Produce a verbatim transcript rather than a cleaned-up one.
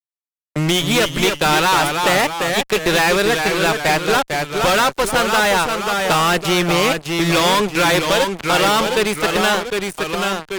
मिगी अपनी कारा आस्ते एक ड्राइवर दा चलदा पैदल बड़ा पसंद आया तां जे मैं लॉन्ग ड्राइव पर आराम करी सकना